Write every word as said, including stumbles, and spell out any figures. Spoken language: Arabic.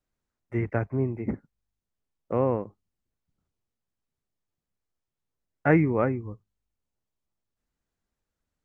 دي بتاعت مين دي؟ اه. ايوه ايوه.